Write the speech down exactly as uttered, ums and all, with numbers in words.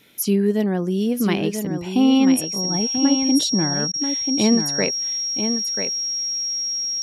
soothe and relieve soothe my aches and, and pains, my aches and like pains, my pinched nerve. Like my pinched and nerve. It's great. And it's great.